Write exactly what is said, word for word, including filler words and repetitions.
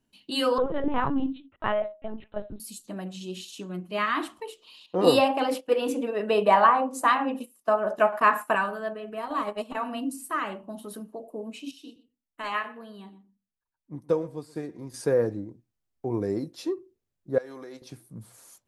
E outras realmente parece ter um, tipo, um sistema digestivo, entre aspas, Hum. e aquela experiência de Baby Alive, sabe? De to- trocar a fralda da Baby Alive. Realmente sai, como se fosse um cocô, um xixi. Sai a aguinha. Então você insere o leite, e aí o leite f- f-